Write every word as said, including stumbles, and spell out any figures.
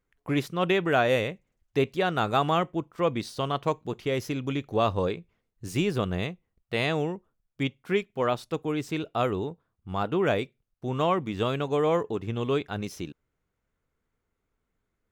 কৃষ্ণদেৱ ৰায়ে তেতিয়া নাগামাৰ পুত্ৰ বিশ্বনাথক পঠিয়াইছিল বুলি কোৱা হয়, যিজনে তেওঁৰ পিতৃক পৰাস্ত কৰিছিল আৰু মাদুৰাইক পুনৰ বিজয়নগৰৰ অধীনলৈ আনিছিল।